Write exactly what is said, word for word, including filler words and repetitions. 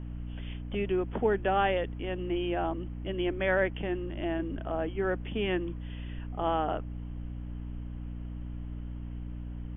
due to a poor diet in the um, in the American and uh, European uh,